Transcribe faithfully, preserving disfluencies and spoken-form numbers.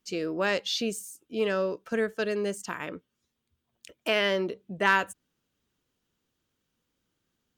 to, what she's, you know, put her foot in this time. And that's